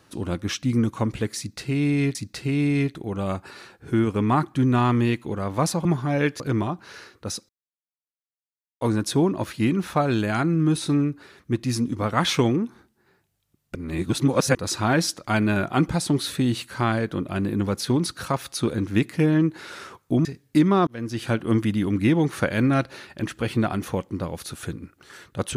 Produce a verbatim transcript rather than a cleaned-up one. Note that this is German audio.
oder gestiegene Komplexität oder höhere Marktdynamik oder was auch immer halt immer, dass Organisationen auf jeden Fall lernen müssen, mit diesen Überraschungen, das heißt, eine Anpassungsfähigkeit und eine Innovationskraft zu entwickeln, um immer, wenn sich halt irgendwie die Umgebung verändert, entsprechende Antworten darauf zu finden. Dazu